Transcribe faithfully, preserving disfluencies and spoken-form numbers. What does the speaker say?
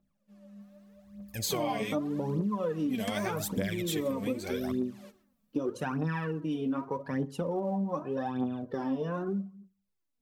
And so I, tầm bốn người thì you know, I have this bag of chicken wings. I, I, kiểu Tràng An thì nó có cái chỗ gọi là cái